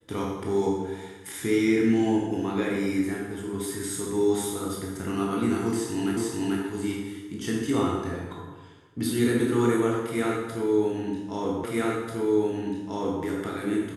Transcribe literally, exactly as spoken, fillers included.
troppo fermo o magari sempre sullo stesso posto ad aspettare una pallina, forse non è, forse non è così incentivante, ecco. Bisognerebbe trovare qualche altro hobby, qualche altro hobby a pagamento